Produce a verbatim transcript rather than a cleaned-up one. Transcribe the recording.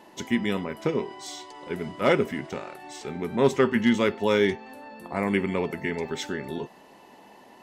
to keep me on my toes. I even died a few times, and with most R P Gs I play, I don't even know what the game over screen looks like.